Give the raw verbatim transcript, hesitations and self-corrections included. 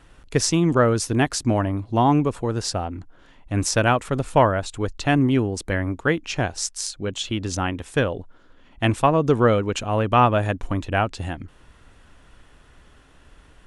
Cassim rose the next morning long before the sun, and set out for the forest with ten mules bearing great chests, which he designed to fill, and followed the road which Ali Baba had pointed out to him.